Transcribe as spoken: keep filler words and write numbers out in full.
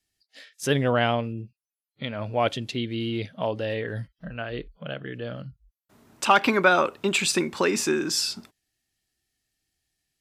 sitting around, you know, watching T V all day or, or night, whatever you're doing. Talking about interesting places,